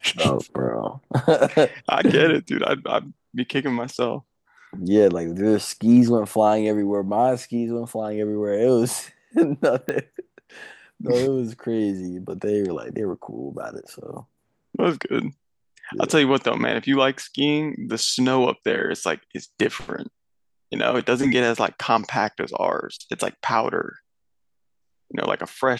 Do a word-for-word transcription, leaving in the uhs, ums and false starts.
No, bro. I get it, dude. I'd, I'd be kicking myself. Yeah, like their skis went flying everywhere. My skis went flying everywhere. It was nothing. No, it was crazy. But they were like they were cool about it. So That was good. I'll tell yeah. you what though, man, if you like skiing, the snow up there is like it's different. You know, it doesn't get as like compact as ours. It's like powder, you know, like a fresh